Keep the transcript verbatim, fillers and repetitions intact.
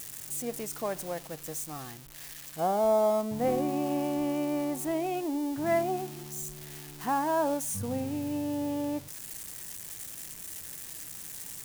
See if these chords work with this line. Amazing grace, how sweet